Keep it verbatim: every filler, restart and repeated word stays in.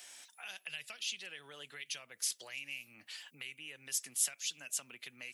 Uh, and I thought she did a really great job explaining maybe a misconception that somebody could make